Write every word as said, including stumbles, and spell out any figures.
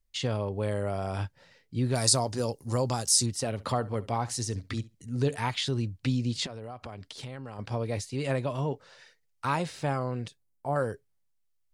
show where uh, you guys all built robot suits out of cardboard boxes and beat actually beat each other up on camera on Public Access T V. And I go, oh, I found art